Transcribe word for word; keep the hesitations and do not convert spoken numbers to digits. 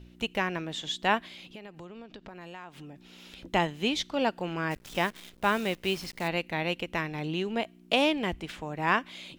τι κάναμε σωστά για να μπορούμε να το επαναλάβουμε. Τα δύσκολα κομμάτια πάμε επίσης καρέ καρέ και τα αναλύουμε ένα τη φορά